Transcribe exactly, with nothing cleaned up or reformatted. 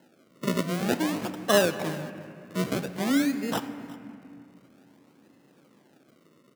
Open. Only this